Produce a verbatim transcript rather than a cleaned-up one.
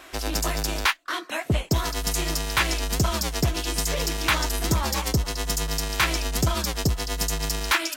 She's working, I'm perfect. One, two, three, four. Let me hear you scream if you want some more. Like three, four, three,